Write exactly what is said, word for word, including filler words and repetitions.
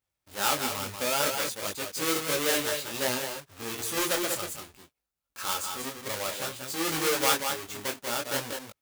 या विमानतळार बसपाच्या चड पर्याय नाशिल्ल्यान गैरसोय जाता सांसारिक, खास करून प्रवाशांक चड वेळ वाट पळोवची पडटा तेन्ना.